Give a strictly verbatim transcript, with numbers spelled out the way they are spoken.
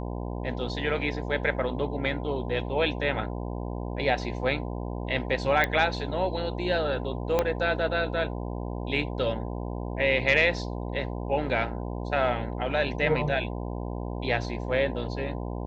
Entonces yo lo que hice fue preparar un documento de todo el tema. Y así fue. Empezó la clase. No, buenos días, doctores, tal, tal, tal, tal. Listo. Eh, Jerez exponga, o sea, habla del tema y tal. Y así fue, entonces